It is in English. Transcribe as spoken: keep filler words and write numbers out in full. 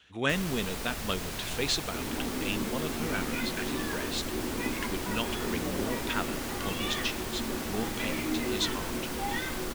Gwen win at that moment to face about and aim one of her arrows at his breast. It would not bring more pallor upon his cheeks, more pain to his heart.